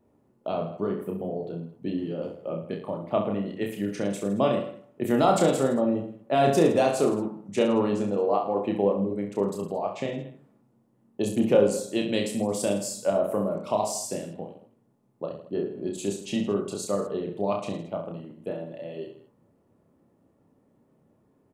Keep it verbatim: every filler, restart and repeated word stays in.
uh, break the mold and be a, a Bitcoin company if you're transferring money. If you're not transferring money, and I'd say that's a general reason that a lot more people are moving towards the blockchain, is because it makes more sense uh, from a cost standpoint. Like it, it's just cheaper to start a blockchain company than a